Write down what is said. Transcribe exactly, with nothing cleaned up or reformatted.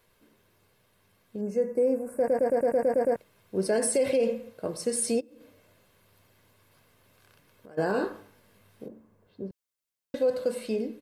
Une jetée, vous faites, vous insérez comme ceci. Voilà. Votre fil.